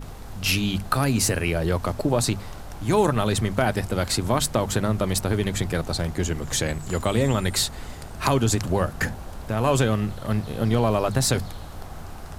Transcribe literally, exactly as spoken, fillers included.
G. Kaiseria, joka kuvasi journalismin päätehtäväksi vastauksen antamista hyvin yksinkertaiseen kysymykseen, joka oli englanniksi How does it work? Tämä lause on, on, on jollain lailla tässä